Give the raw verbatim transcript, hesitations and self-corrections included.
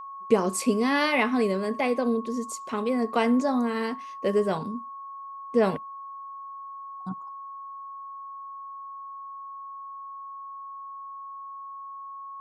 表情啊，然后你能不能带动就是旁边的观众啊的这种这种，